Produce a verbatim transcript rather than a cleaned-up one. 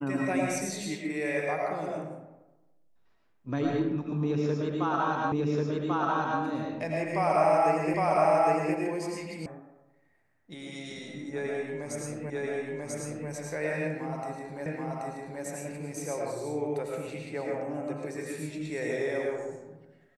tentar insistir, que é bacana. Mas no começo é meio parado, no começo é meio parado, né? É meio parado, aí parado, aí depois que... E, e aí começa, e aí começa, começa a cair animado, ele começa, ele começa a influenciar os outros, a fingir que é humano, depois ele finge que é elfo.